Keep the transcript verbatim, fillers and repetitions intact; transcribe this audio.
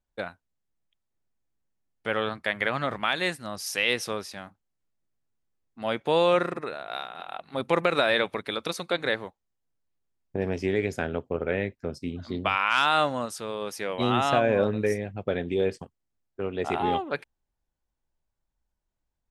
Ya. Pero los cangrejos normales, no sé, socio. Me Voy por, ah, me voy por verdadero, porque el otro es un cangrejo. Déjeme decirle que está en lo correcto, sí, sí. Vamos, socio, ¿Quién sabe de vamos. dónde aprendió eso? Pero le Ah, sirvió.